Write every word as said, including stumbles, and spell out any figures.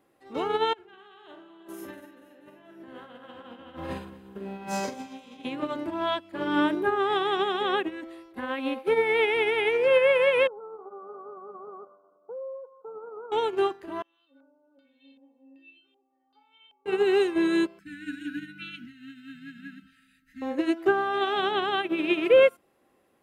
血を高鳴る太平洋の香りくみぬ深いリ